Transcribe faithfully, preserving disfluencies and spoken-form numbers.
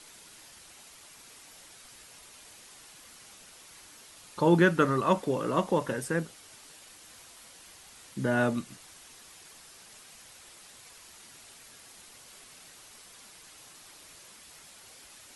قوي جدا، الاقوى الاقوى كاسامي. ده